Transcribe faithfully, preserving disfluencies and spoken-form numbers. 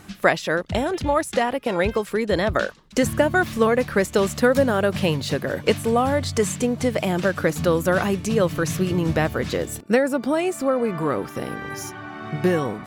fresher, and more static and wrinkle-free than ever. Discover Florida Crystal's Turbinado cane sugar. Its large, distinctive amber crystals are ideal for sweetening beverages. There's a place where we grow things, build